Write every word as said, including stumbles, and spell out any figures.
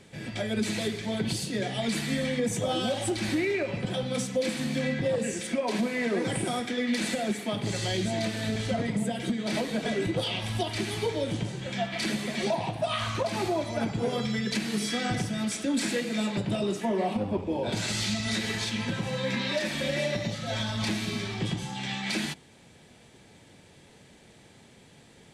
I gotta stay fun shit. I was furious live. What's the deal? How am I supposed to do this? It's got wheels. I can't believe this guy's fucking amazing. No, no, exactly like that. Oh, fucking overboard. What? Hoverboard. On the board, million people sign, so I'm still saving out my dollars for a hoverboard.